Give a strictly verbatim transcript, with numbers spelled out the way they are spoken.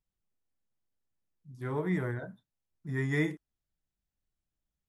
जो भी हो यार, ये यही।